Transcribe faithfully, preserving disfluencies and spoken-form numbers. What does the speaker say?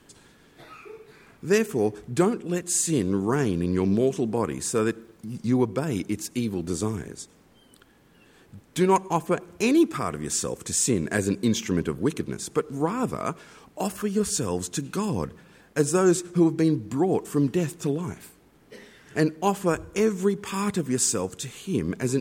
Therefore, don't let sin reign in your mortal body so that you obey its evil desires. Do not offer any part of yourself to sin as an instrument of wickedness, but rather offer yourselves to God as those who have been brought from death to life, and offer every part of yourself to him as an